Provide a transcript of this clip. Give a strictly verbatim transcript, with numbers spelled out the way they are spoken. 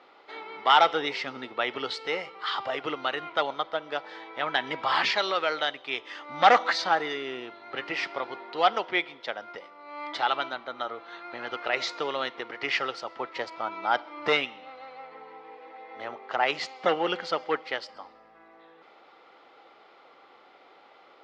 భారతదేశానికి బైబిల్ వస్తే ఆ బైబిల్ మరింత ఉన్నతంగా ఏమన్నా అన్ని భాషల్లో వెళ్ళడానికి మరొకసారి బ్రిటిష్ ప్రభుత్వాన్ని ఉపయోగించాడు అంతే. చాలామంది అంటున్నారు మేము ఏదో క్రైస్తవులం అయితే బ్రిటిష్ వాళ్ళకి సపోర్ట్ చేస్తాం. నథింగ్. మేము క్రైస్తవులకు సపోర్ట్ చేస్తాం.